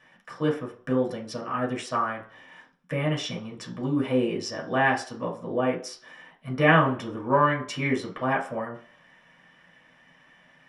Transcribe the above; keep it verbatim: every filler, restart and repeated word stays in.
cliff of buildings on either side, vanishing into blue haze at last above the lights, and down to the roaring tiers of platform.